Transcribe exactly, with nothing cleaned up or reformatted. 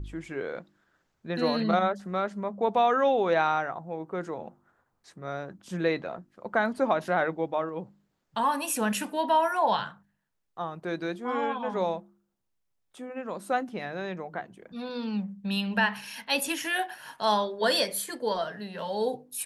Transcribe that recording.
就是那种什么嗯，什么什么锅包肉呀，然后各种什么之类的。我感觉最好吃还是锅包肉。哦，你喜欢吃锅包肉啊？嗯，对对，就是那哦，种就是那种酸甜的那种感觉。嗯，明白。哎，其实呃，我也去过旅游，